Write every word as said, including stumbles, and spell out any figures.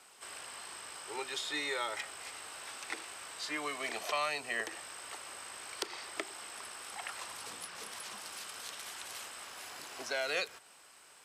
And we'll just see uh, see what we can find here. Is that it?